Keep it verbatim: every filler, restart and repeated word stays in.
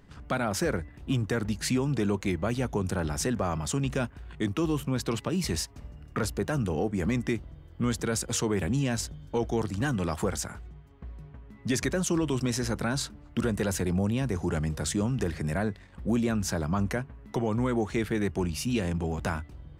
para hacer interdicción de lo que vaya contra la selva amazónica en todos nuestros países, respetando obviamente nuestras soberanías o coordinando la fuerza. Y es que tan solo dos meses atrás, durante la ceremonia de juramentación del general William Salamanca como nuevo jefe de policía en Bogotá,